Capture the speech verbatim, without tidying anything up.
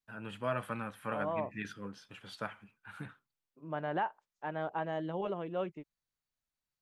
انا مش بعرف انا اتفرج على الجيم اه بلايز خالص، مش بستحمل. ما انا لا، انا انا اللي هو الهايلايتد